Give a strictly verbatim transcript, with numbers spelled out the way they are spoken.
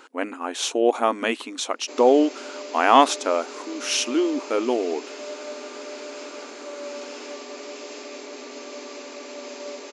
When I saw her making such dole, I asked her who slew her lord.